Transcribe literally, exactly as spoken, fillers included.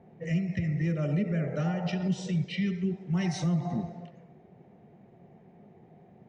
é entender a liberdade no sentido mais amplo.